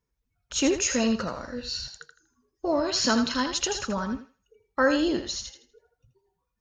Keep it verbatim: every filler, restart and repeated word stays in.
Two train cars, or sometimes just one, are used.